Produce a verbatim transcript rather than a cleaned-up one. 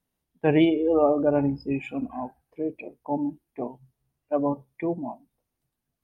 The reorganization of theatre commenced took about two months.